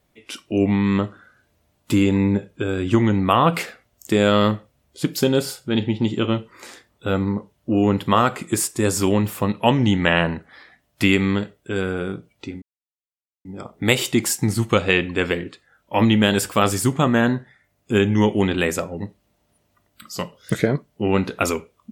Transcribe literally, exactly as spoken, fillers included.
um den äh, jungen Mark, der siebzehn ist, wenn ich mich nicht irre. Ähm, und Mark ist der Sohn von Omni-Man, dem, äh, dem ja, mächtigsten Superhelden der Welt. Omni-Man ist quasi Superman, äh, nur ohne Laseraugen. So. Okay. Und also